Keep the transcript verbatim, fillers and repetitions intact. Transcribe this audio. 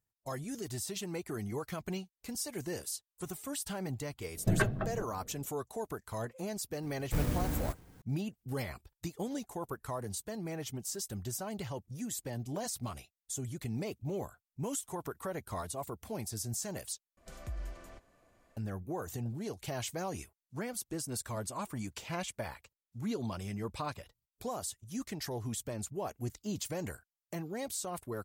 Are you the decision maker in your company? Consider this. For the first time in decades, there's a better option for a corporate card and spend management platform. Meet Ramp, the only corporate card and spend management system designed to help you spend less money so you can make more. Most corporate credit cards offer points as incentives, and they're worth in real cash value. Ramp's business cards offer you cash back, real money in your pocket. Plus, you control who spends what with each vendor. And Ramp's software